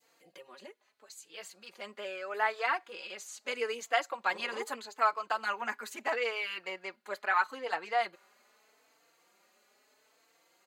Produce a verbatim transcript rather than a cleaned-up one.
Intentémosle. Pues sí, es Vicente Olaya, que es periodista, es compañero. De hecho, nos estaba contando algunas cositas de, de, de pues, trabajo y de la vida de...